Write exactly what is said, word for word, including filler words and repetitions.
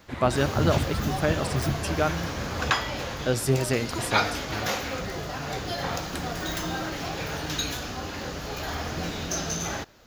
Die basieren alle auf echten Fällen aus den siebzigern. Äh, sehr, sehr interessant.